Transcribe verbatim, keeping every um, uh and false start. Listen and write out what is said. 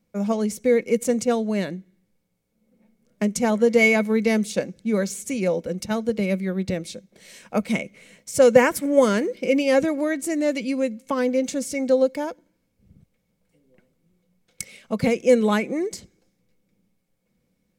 for the Holy Spirit, it's until when? Until the day of redemption. You are sealed until the day of your redemption. Okay, so that's one. Any other words in there that you would find interesting to look up? Okay, enlightened.